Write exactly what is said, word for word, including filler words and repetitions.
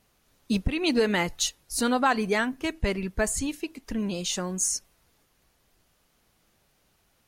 I primi due match sono validi anche per il Pacific Tri Nations.